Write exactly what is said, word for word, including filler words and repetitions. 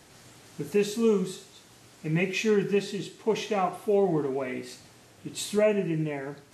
with this loose, and make sure this is pushed out forward a ways. It's threaded in there,